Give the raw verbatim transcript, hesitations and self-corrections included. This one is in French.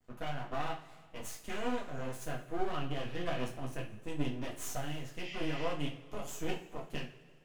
Docteur Labarre, est-ce que euh, ça peut engager la responsabilité des médecins? Est-ce qu'il peut y avoir des poursuites pour que